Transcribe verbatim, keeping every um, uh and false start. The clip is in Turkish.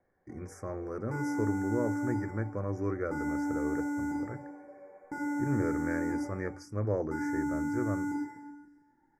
insanların sorumluluğu altına girmek bana zor geldi mesela öğretmen olarak. Bilmiyorum yani, insan yapısına bağlı bir şey bence. Ben